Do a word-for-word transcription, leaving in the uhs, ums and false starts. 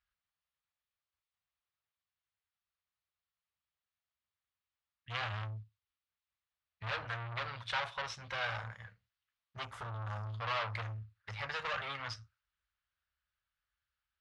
ياه، بجد أنا بجد مكنتش عارف خالص إن أنت يعني ليك في القراءة وكده. بتحب تقرأ لمين مثلا؟